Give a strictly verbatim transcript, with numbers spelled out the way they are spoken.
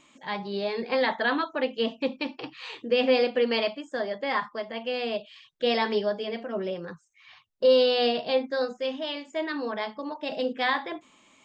allí en, en la trama porque desde el primer episodio te das cuenta que, que el amigo tiene problemas. Eh, entonces él se enamora como que en cada temporada